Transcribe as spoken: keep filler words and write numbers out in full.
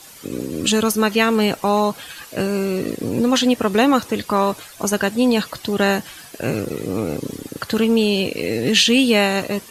że rozmawiamy o, no może nie problemach, tylko o zagadnieniach, które, którymi żyje